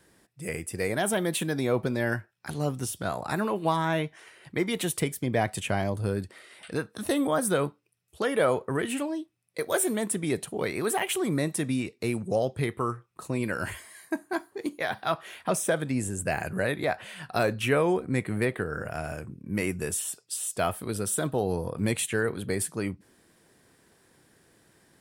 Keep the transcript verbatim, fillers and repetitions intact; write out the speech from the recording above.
day today. And as I mentioned in the open there, I love the smell. I don't know why. Maybe it just takes me back to childhood. The, the thing was, though, Play-Doh originally, it wasn't meant to be a toy. It was actually meant to be a wallpaper cleaner. Yeah, how, how seventies is that, right? Yeah. Uh, Joe McVicker uh, made this stuff. It was a simple mixture. It was basically